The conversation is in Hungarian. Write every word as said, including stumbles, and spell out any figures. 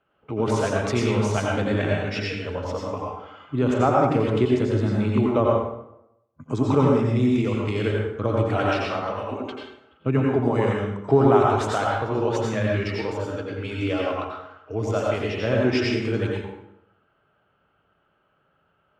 ország, a célország beli lehetőségekre WhatsAppba. Ugye azt látni kell, hogy kétezer-tizennégy óta az ukrajnai médiatér radikálisan átalakult. Nagyon komolyan korlátozták az orosz nyelvű és orosz eredetű médiának hozzáférés lehetőségét,